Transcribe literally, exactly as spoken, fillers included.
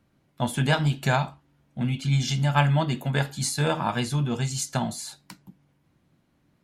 Dans ce dernier cas, on utilise généralement des convertisseurs à réseau de résistance.